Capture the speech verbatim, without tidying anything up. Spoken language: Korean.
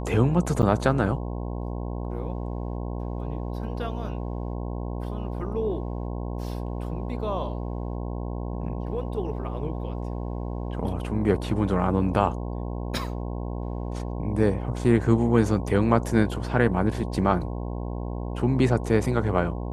대형마트 더 낫지 않나요? 그래요? 아니 산장은 저는 별로 좀비가 음. 기본적으로 별로 안 올 것 같아요. 어, 좀비가 기본적으로 안 온다. 근데 확실히 그 부분에선 대형마트는 좀 사례 많을 수 있지만 좀비 사태 생각해봐요.